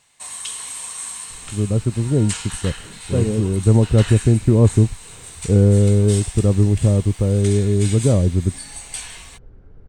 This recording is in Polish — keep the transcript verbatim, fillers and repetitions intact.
że da się to zmienić szybko. To jest demokracja pięciu osób, yy, która by musiała tutaj zadziałać, żeby